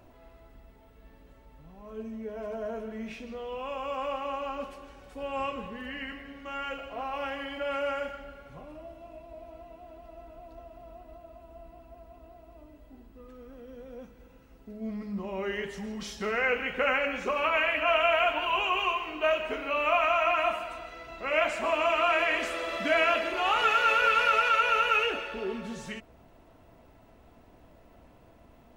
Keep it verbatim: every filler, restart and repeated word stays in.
Alljährlich naht vom Himmel eine Gabe, um neu zu stärken seine Wunderkraft. Es heißt, der Gral und sie